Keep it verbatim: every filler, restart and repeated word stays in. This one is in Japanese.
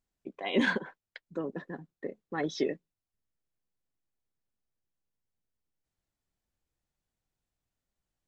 みたいな動画があって、毎週。